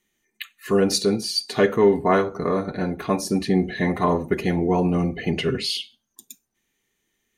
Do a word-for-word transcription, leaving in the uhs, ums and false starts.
For instance, Tycho Wielke and Konstantin Pankov became well-known painters.